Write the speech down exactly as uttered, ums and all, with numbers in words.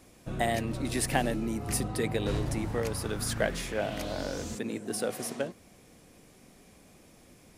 And you just kind of need to dig a little deeper, sort of scratch uh, beneath the surface a bit.